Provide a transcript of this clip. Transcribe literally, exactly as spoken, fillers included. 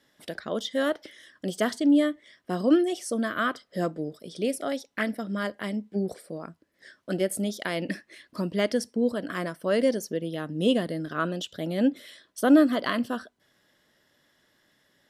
auf der Couch hört. Und ich dachte mir, warum nicht so eine Art Hörbuch? Ich lese euch einfach mal ein Buch vor. Und jetzt nicht ein komplettes Buch in einer Folge, das würde ja mega den Rahmen sprengen, sondern halt einfach